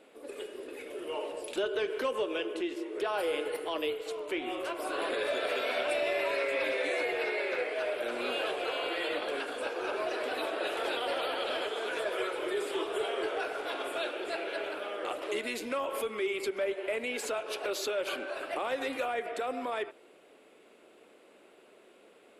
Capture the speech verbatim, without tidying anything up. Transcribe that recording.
that the government is dying on its feet. It is not for me to make any such assertion. I think I've done my